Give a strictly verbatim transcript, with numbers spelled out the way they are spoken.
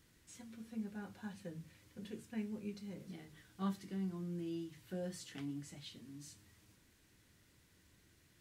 Simple thing about pattern. Do you want to explain what you did? Yeah. After going on the first training sessions,